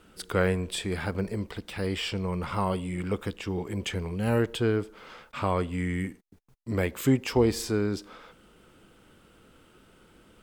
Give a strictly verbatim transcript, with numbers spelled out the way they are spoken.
It's going to have an implication on how you look at your internal narrative, how you make food choices.